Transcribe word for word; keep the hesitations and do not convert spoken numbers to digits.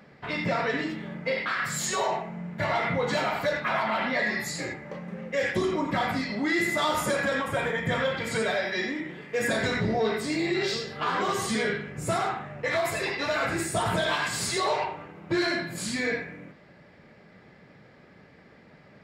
intervenir et action qu'elle va produire la fête à la manière de Dieu. Et tout le monde a dit oui, ça certainement c'est de l'Éternel que cela est venu et c'est un prodige à nos yeux. Ça, et comme si il a dit ça c'est l'action de Dieu.